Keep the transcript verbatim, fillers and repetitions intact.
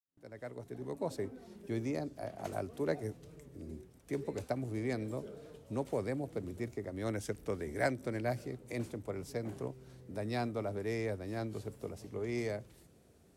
Le cargo este tipo de cosas. Y hoy día, a la altura que el tiempo que estamos viviendo, no podemos permitir que camiones, ¿cierto?, de gran tonelaje entren por el centro, dañando las veredas, dañando, ¿cierto?, la ciclovía.